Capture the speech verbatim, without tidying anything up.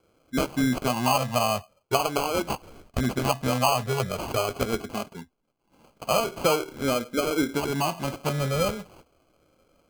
He's got a lot of, uh, lot of knowledge, and he's been up to a lot of good with us, uh, to the country. Alright, so, you know, the other is doing the month, let's put in the moon.